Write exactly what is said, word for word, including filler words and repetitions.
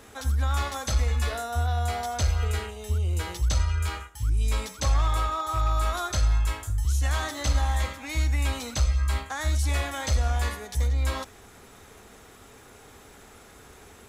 As long as they got me, keep on shining light within. I share my joys with anyone.